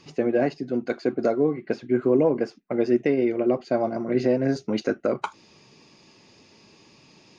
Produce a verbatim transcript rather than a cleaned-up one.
ja mida hästi tuntakse pedagoogikas ja psühholoogias, aga see idee ei ole lapsevanemale iseenesest mõistetav.